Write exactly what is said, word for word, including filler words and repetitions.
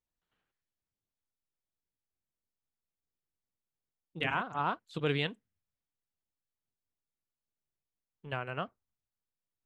Ya, ah, súper bien. No, no, no.